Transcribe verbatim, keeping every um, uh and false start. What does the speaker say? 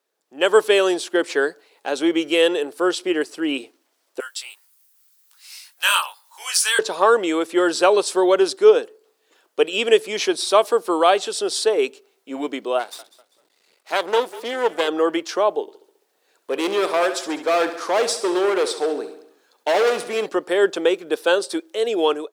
never-failing scripture as we begin in First Peter three thirteen. Now, who is there to harm you if you are zealous for what is good? But even if you should suffer for righteousness' sake, you will be blessed. Have no fear of them, nor be troubled. But in your hearts regard Christ the Lord as holy, always being prepared to make a defense to anyone who